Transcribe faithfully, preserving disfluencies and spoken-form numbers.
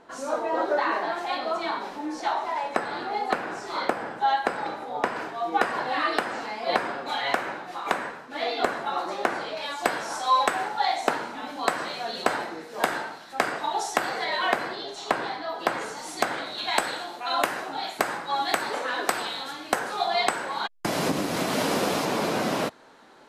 手工打的才有这样的功效，因为这个是呃我我画的压力水过来好，没有毛巾随便会收，不会是全国最低的。同时在二零一七年的五月十四日，一带一路高峰会上，我们的产品作为国